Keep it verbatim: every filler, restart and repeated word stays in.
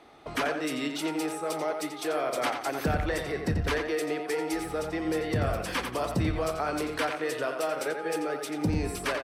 Mali yichinisa matichara Ankatle hiti trege ni pengisa timeyar Bastiva ani katle jaga repe na chinisa